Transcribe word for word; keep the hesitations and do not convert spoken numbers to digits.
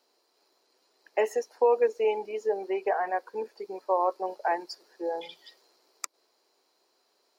Es ist vorgesehen, diese im Wege einer künftigen Verordnung einzuführen.